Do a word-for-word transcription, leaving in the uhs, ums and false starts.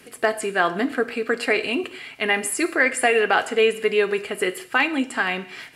It's Betsy Veldman for Paper Tray Ink, and I'm super excited about today's video because it's finally time